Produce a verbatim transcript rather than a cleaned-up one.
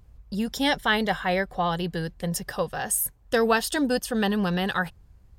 You can't find a higher quality boot than Tecovas. Their Western boots for men and women are